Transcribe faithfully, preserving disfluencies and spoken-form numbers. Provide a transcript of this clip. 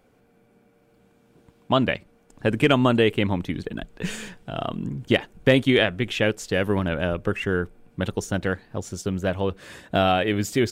Monday. Had the kid on Monday, came home Tuesday night. Um, yeah, thank you. Uh, big shouts to everyone at uh, Berkshire Medical Center, Health Systems, that whole, uh, it was, it was